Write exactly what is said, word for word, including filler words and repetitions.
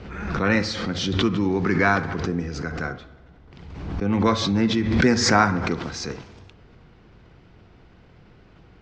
Clarencio, antes de tudo, obrigado por ter me resgatado. Eu não gosto nem de pensar no que eu passei.